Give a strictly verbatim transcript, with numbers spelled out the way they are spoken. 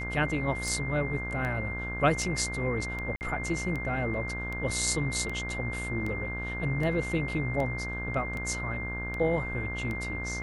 gadding off somewhere with Diana, writing stories or practicing dialogues or some such tomfoolery, and never thinking once about the time or her duties.